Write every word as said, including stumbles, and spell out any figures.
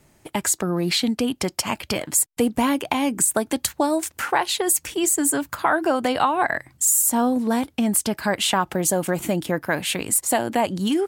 Expiration date detectives. They bag eggs like the twelve precious pieces of cargo they are. So let Instacart shoppers overthink your groceries so that you